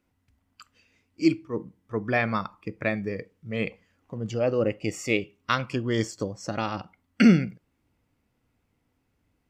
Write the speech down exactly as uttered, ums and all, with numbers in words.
Il pro- problema che prende me come giocatore è che se anche questo sarà